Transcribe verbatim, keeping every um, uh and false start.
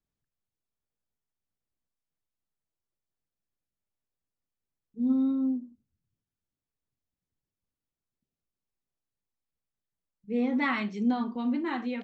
Hum, verdade. Não, combinado. E